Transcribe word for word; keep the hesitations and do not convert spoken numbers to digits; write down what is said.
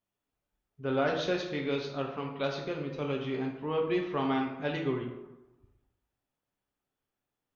The life-size figures are from classical mythology and probably from an allegory.